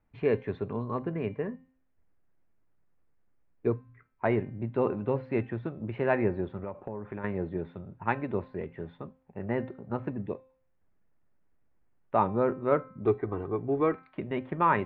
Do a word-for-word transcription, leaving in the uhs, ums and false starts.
bir şey açıyorsun. Onun adı neydi? Yok. Hayır. Bir do- dosya açıyorsun. Bir şeyler yazıyorsun. Rapor falan yazıyorsun. Hangi dosya açıyorsun? E, ne nasıl bir do- Tamam, Word, Word dokümanı. Bu Word ki- ne, kime ait?